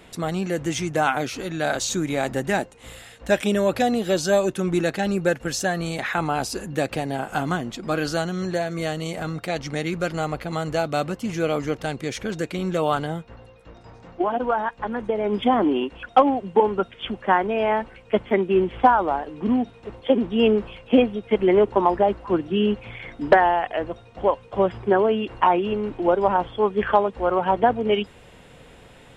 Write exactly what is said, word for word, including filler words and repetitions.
عثمانی لە دژی داعش لە سووریا دەدات. تەقینەوەکانی غەزا ئۆتۆمبیلەکانی بەرپرسانی حەماس دەکەنە ئامانج. بەڕێزانم لە میانەی ئەم کاتژمێری بەرنامەکەماندا بابەتی جۆراوجۆرتان پێشکەش دەکەین لەوانە واروەها ئەمە دەرەنجامی ئەو بۆمبە بچووکانەیە کە چەندین ساڵە گروپ چەندین هێزی تر لەنێو کۆمەلگای کوردی بە قۆستنەوەی ئاین وەروەها سۆزی خەڵک وەروەها دابوونەری